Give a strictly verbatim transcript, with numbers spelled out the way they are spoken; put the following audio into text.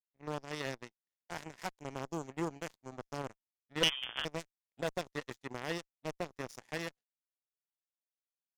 الوضعية هذه. احنا حقنا مهضوم اليوم، نخدموا متصور اليوم هذا لا تغطية اجتماعية لا تغطية صحية.